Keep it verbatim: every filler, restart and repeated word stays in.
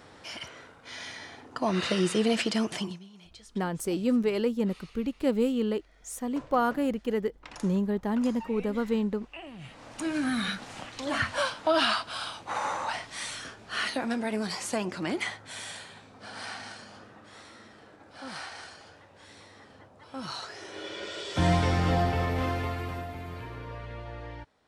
Go on, please, even if you don't think you mean it, just... நான் செய்யும் வேலை எனக்கு பிடிக்கவே இல்லை. சலிப்பாக இருக்கிறது. நீங்கள் தான் எனக்கு உதவ வேண்டும். I don't remember anyone saying come in. Oh.